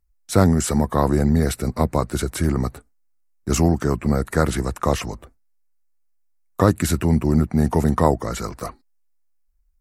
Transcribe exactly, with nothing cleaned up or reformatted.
sängyssä makaavien miesten apaattiset silmät ja sulkeutuneet kärsivät kasvot. Kaikki se tuntui nyt niin kovin kaukaiselta.